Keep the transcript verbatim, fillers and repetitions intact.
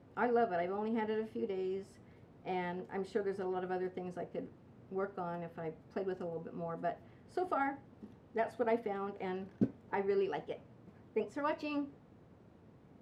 I love it. I've only had it a few days, and I'm sure there's a lot of other things I could work on if I played with it a little bit more. But so far, that's what I found, and I really like it. Thanks for watching.